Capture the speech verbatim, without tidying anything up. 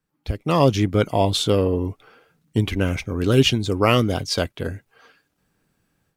technology, but also international relations around that sector.